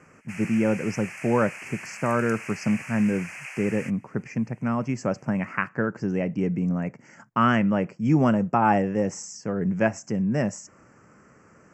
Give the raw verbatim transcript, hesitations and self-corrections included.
video that was like for a Kickstarter for some kind of data encryption technology. So I was playing a hacker because the idea being like, I'm like, you want to buy this or invest in this.